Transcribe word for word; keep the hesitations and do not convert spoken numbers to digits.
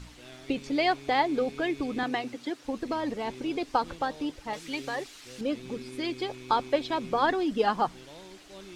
पिछले हफ्तै local tournament च फुटबाल रैफरी दे पक्खपाती फैसलें पर में गुस्से च आपे शा बाह्‌र होई गेआ हा।